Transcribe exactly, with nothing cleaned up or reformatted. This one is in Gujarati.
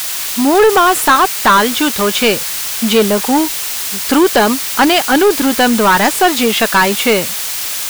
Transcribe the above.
મૂળમાં સાત તાલ જૂથો છે જે લઘુ, ધ્રુતમ અને અનુધ્રુતમ દ્વારા સર્જી શકાય છે.